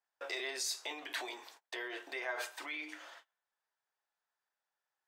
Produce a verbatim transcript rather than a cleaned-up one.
it is in between. There, they have three